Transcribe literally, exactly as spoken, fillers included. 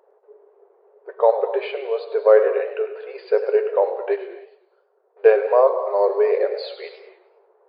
The competition was divided into three separate competitions: Denmark, Norway and Sweden.